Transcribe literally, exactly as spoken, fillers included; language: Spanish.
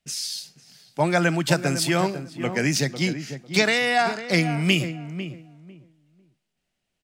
Póngale mucha Póngale atención, mucha atención lo que dice aquí, lo que dice aquí crea, crea en mí. En mí.